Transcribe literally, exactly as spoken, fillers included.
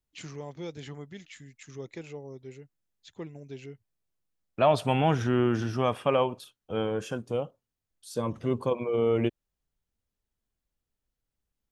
Tu joues un peu à des jeux mobiles, tu, tu joues à quel genre euh, de jeu? C'est quoi le nom des jeux? Là, en ce moment, je, je joue à Fallout euh, Shelter. C'est un peu comme euh, les